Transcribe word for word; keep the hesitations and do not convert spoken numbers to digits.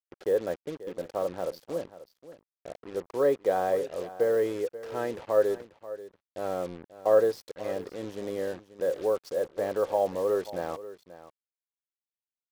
kid, and I think even taught him how to swim. Uh, he's a great guy, a very kind-hearted um, artist and engineer that works at Vanderhall Motors now.